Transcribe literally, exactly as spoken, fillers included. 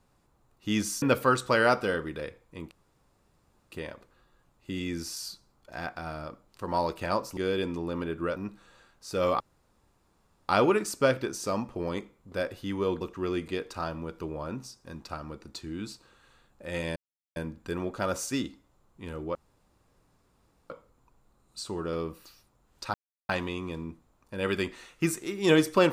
He's the first player out there every day in camp. He's, uh, from all accounts, good in the limited retin. So I would expect at some point that he will look really get time with the ones and time with the twos. And, and then we'll kind of see, you know, what, what sort of timing and, and everything. He's, you know, he's playing